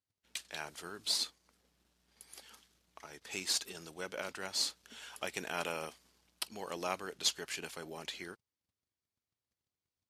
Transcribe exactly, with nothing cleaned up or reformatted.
adverbs. I paste in the web address. I can add a more elaborate description if I want here.